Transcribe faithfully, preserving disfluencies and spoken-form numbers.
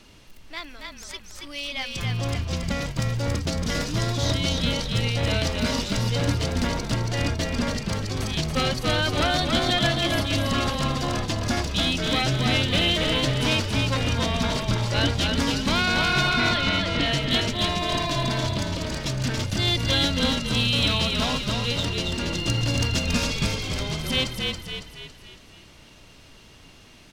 Maman, secouez la maman. Il faut savoir déjà la question. Mi quoi quoi les petits comment calcule-moi et la réponse. C'est un mot qui entend tous les jours. C'est